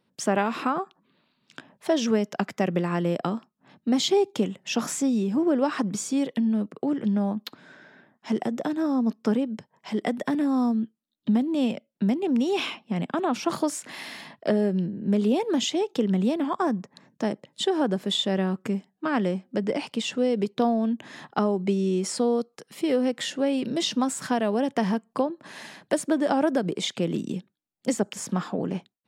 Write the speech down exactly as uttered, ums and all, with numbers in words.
بصراحة فجوات أكتر بالعلاقة، مشاكل شخصية. هو الواحد بصير إنه بقول إنه هل قد أنا مضطرب، هل قد أنا مني مني منيح، يعني أنا شخص مليان مشاكل مليان عقد. طيب شو هدف الشراكة؟ ما عليه، بدي أحكي شوي بتون أو بصوت فيه هيك شوي مش مسخرة ولا تهكم، بس بدي أعرضها بإشكالية إذا بتسمحوا لي.